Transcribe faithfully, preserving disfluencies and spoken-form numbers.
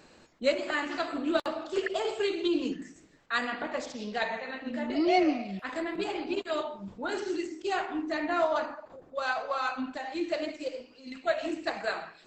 Yaani anataka kujua every minute anapata shilingi ngapi. Akanambia mm. akanambia ndio, wewe ulisikia mtandao wa wa, wa mta, internet ilikuwa ni Instagram.